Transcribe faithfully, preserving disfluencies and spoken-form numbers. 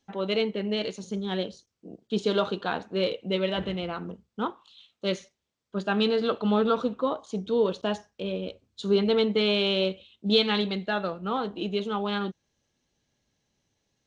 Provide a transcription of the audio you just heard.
poder entender esas señales fisiológicas de, de verdad tener hambre, ¿no? Entonces, pues también es lo, como es lógico, si tú estás eh, suficientemente bien alimentado, ¿no? Y tienes una buena nutrición,